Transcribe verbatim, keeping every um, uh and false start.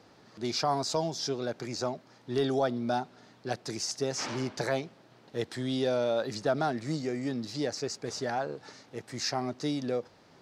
Des chansons sur la prison, l'éloignement, la tristesse, les trains. Et puis, euh, évidemment, lui, il a eu une vie assez spéciale. Et puis, chanter, là,